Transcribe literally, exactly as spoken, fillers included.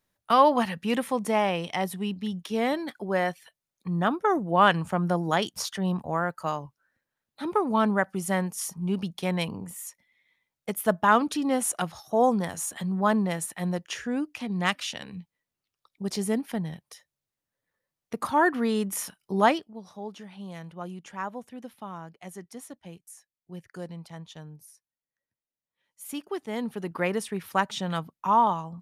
Oh, what a beautiful day as we begin with number one from the Light Stream Oracle. Number one represents new beginnings. It's the bountiness of wholeness and oneness and the true connection, which is infinite. The card reads, Light will hold your hand while you travel through the fog as it dissipates with good intentions. Seek within for the greatest reflection of all